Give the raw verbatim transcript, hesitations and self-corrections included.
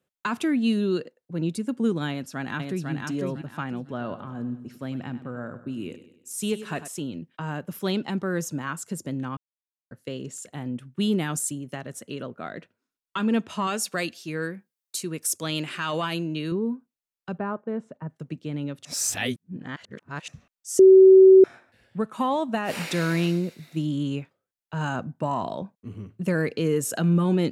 after you, when you do the Blue Alliance run, after you run, deal after the final blow on the Flame Emperor, we see a cutscene. Uh, the Flame Emperor's mask has been knocked off her face, and we now see that it's Edelgard. I'm going to pause right here to explain how I knew about this at the beginning of... Say. Recall that during the uh, ball, mm-hmm. there is a moment